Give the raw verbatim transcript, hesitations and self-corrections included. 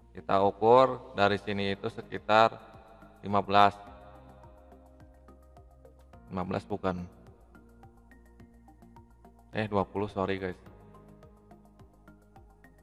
Kita ukur dari sini itu sekitar lima belas. lima belas bukan. Eh dua puluh, sorry guys.